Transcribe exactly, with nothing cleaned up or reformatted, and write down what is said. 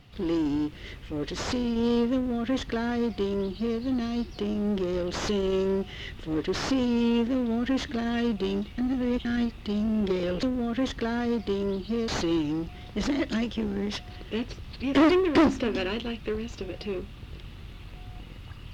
For to see the waters gliding, hear the nightingale sing. For to see the waters gliding, and the nightingale, the waters gliding, hear sing. Is that like yours? That's, yeah, sing the rest of it. I'd like the rest of it too.